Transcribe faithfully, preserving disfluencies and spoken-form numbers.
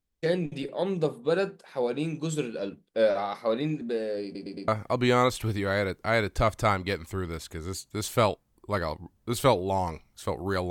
كان دي انضف بلد حوالين جزر القلب آه حوالين ب... Uh, I'll be honest with you. I had a I had a tough time getting through this because this this felt like a this felt long. This felt real